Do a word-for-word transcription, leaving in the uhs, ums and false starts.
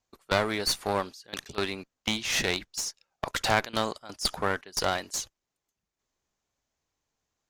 took various forms including D-shapes, octagonal and square designs.